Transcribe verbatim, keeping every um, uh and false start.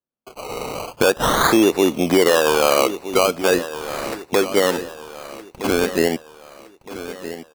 Let's see if we can get our uh, dog face again.